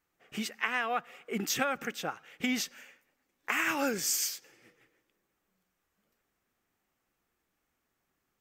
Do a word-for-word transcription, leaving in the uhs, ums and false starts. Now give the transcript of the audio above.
He's our interpreter. He's ours.